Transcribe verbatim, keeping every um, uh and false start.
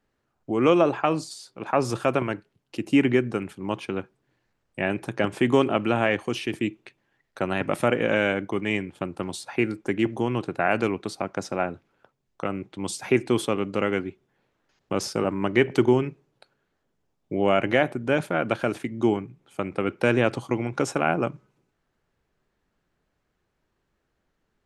ولولا الحظ الحظ خدمك كتير جدا في الماتش ده. يعني انت كان في جون قبلها هيخش فيك، كان هيبقى فرق آه، جونين، فانت مستحيل تجيب جون وتتعادل وتصعد كأس العالم. كانت مستحيل توصل للدرجة دي. بس لما جبت جون ورجعت تدافع دخل فيك جون، فانت بالتالي هتخرج من كأس العالم.